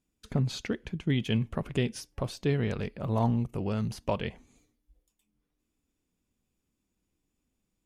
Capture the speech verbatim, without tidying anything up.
The constricted region propagates posteriorly along the worm's body.